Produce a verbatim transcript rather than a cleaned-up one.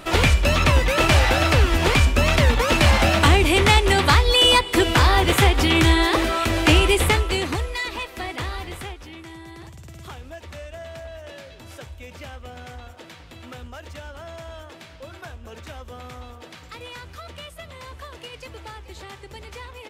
मैं मर जावा और मैं मर जावा। अरे आँखों के संग आँखों के जब बात शात बन जावे।